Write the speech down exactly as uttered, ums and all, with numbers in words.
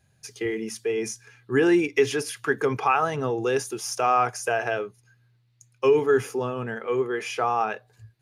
security space. Really, it's just compiling a list of stocks that have overflown or overshot